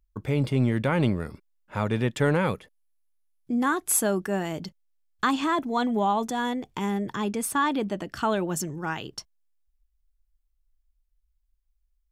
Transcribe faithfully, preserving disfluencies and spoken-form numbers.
for painting your dining room. How did it turn out? Not so good. I had one wall done, and I decided that the color wasn't right.